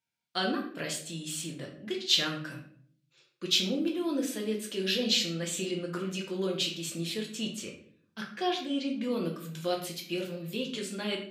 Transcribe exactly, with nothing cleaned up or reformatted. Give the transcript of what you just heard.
Она, прости, Исида, гречанка. Почему миллионы советских женщин носили на груди кулончики с Нефертити, а каждый ребенок в двадцать первом веке знает